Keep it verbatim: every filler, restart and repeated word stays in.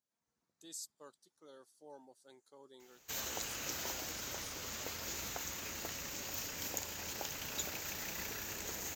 This particular form of encoding requires